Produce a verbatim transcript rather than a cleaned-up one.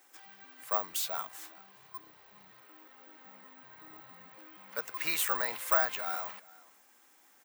from south. But the peace remained fragile.